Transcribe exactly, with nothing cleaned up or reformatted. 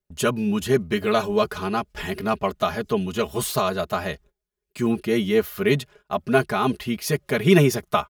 جب مجھے بگڑا ہوا کھانا پھینکنا پڑتا ہے تو مجھے غصہ آ جاتا ہے کیونکہ یہ فریج اپنا کام ٹھیک سے کر ہی نہیں سکتا۔